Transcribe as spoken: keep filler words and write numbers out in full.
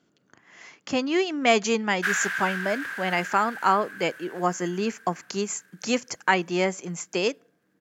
Can you imagine my disappointment when I found out that it was a lift of gift ideas instead?